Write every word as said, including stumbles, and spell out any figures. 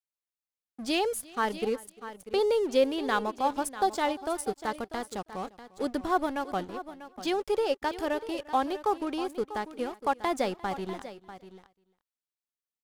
James ହାରଗ୍ରିଭ୍ସ spinning ଜେନି ନାମକ ହସ୍ତଚାଳିତ ସୂତାକଟା ଚକ ଉଦ୍ଭାବନ କଲେ, ଯେଉଁଥିରେ ଏକାଥରକେ ଅନେକଗୁଡ଼ିଏ ସୂତାଖିଅ କଟାଯାଇପାରିଲା ।